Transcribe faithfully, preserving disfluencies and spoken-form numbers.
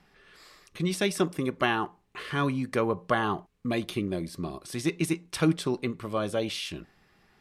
Can you say something about how you go about making those marks? Is it is it total improvisation?